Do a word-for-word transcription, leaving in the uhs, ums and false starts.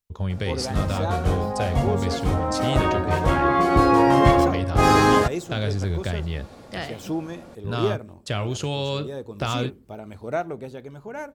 Coinbase， 那大家可能就在 Coinbase 就很轻易的就可以来回它，大概是这个概念。对。那假如说大家